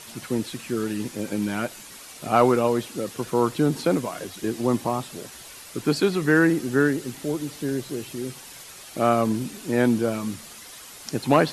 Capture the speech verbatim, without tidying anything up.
between security and, and that. I would always prefer to incentivize it when possible. But this is a very, very important, serious issue. Um, and um, it's my